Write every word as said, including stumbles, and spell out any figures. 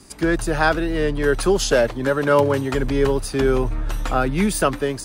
It's good to have it in your tool shed. You never know when you're going to be able to uh, use something.